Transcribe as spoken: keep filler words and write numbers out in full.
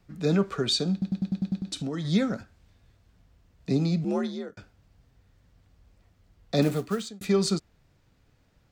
then a person needs more yira. They need more yira. And if a person feels as